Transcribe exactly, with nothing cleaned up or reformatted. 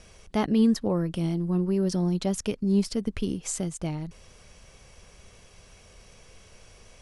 That means war again when we was only just getting used to the peace, says Dad.